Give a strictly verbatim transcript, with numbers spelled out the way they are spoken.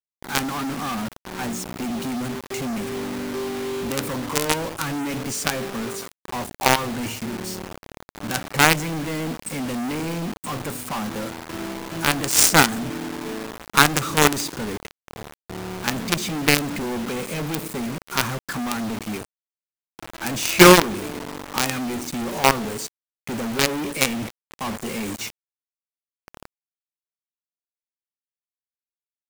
and on earth has been given to me. Therefore go and make disciples of all nations, baptizing them in the name of the Father and the Son and the Holy Spirit, and teaching them to obey everything I have commanded you. And surely I am with you always to the very end of the age.